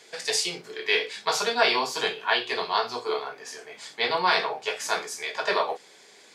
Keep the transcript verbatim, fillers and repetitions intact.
めちゃくちゃシンプルで、まあ、それが要するに相手の満足度なんですよね。目の前のお客さんですね、例えば